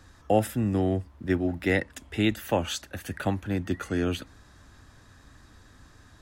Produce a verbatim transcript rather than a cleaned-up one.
often know they will get paid first if the company declares